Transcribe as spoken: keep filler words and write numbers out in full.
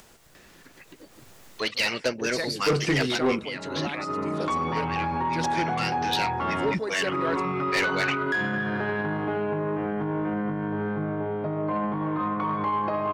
Pues ya no tan bueno como antes, ya para mí ya no sé, just firmante, o sea, muy, muy bueno, pero bueno.